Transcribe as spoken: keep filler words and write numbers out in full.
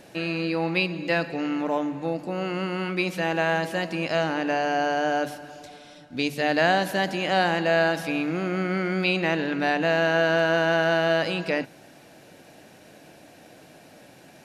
يمدكم ربكم بثلاثة آلاف بثلاثة آلاف من الملائكة